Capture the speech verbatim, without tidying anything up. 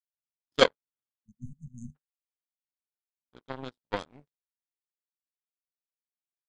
So, click on this button.